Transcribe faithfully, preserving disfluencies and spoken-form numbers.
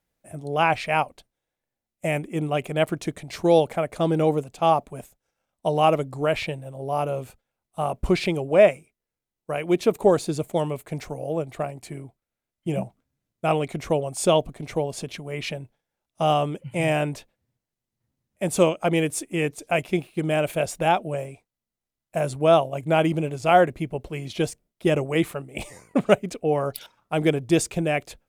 and lash out. And in like an effort to control, kind of coming over the top with a lot of aggression and a lot of uh, pushing away, right? Which of course is a form of control and trying to, you know, not only control oneself, but control a situation. Um, mm-hmm. And, and so, I mean, it's, it's, I think it can manifest that way as well. Like not even a desire to people please, just get away from me, right? Or I'm going to disconnect